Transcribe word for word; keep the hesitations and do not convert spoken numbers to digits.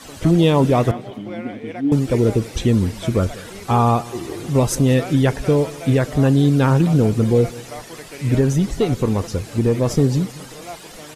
tune a udělá to a bude to příjemný, super. A vlastně jak to, jak na ní nahlídnout, nebo kde vzít ty informace, kde vlastně vzít